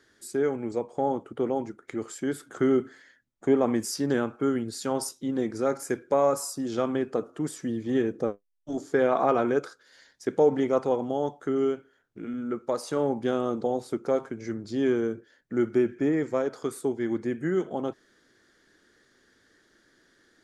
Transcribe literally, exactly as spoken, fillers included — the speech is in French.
C'est, on nous apprend tout au long du cursus que, que la médecine est un peu une science inexacte. C'est pas si jamais tu as tout suivi et tu as tout fait à la lettre, c'est pas obligatoirement que le patient, ou bien dans ce cas que je me dis, euh, le bébé va être sauvé. Au début, on a